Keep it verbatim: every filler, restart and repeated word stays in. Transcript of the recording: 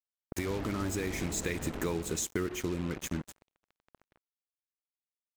The organization's stated goals are spiritual enrichment,